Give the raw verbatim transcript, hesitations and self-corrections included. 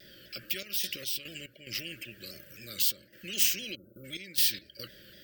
a pior situação no conjunto da nação. No Sul, o índice